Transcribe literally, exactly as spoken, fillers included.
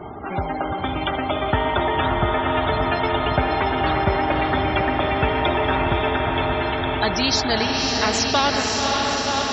Additionally, as part of